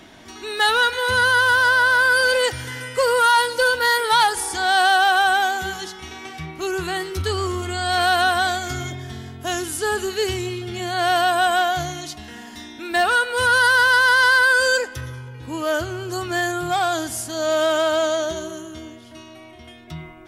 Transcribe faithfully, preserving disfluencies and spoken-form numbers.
Me va mal cuando me enlaças, por ventura as adivinhas. Meu amor, quando me enlaças